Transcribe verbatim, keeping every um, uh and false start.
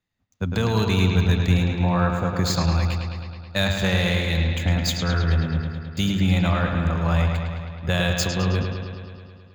ability with it being more focused on like F A and transfer and DeviantArt and the like, that it's a little bit